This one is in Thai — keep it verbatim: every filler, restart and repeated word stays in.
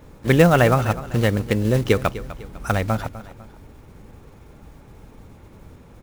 เป็นเรื่องอะไรบ้างครับส่วนใหญ่มันเป็นเรื่องเกี่ยวกับอะไรบ้างครับ